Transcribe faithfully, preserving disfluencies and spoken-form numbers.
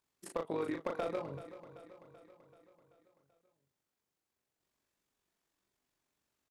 para colorir para cada um.